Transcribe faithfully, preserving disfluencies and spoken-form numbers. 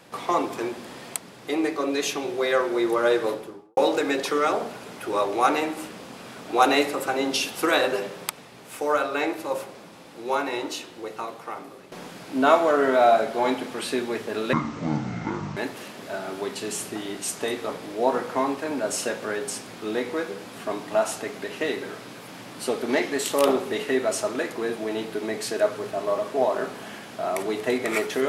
content in the condition where we were able to roll the material to a one-eighth one eighth of an inch thread for a length of one inch without crumbling. Now we're uh, going to proceed with the liquid measurement, uh, which is the state of water content that separates liquid from plastic behavior. So to make the soil behave as a liquid, we need to mix it up with a lot of water. Uh, we take the material